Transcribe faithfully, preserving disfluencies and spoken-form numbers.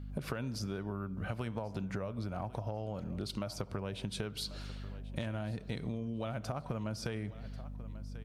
had friends that were heavily involved in drugs and alcohol and just messed up relationships. And I, it, when I talk with them, I say,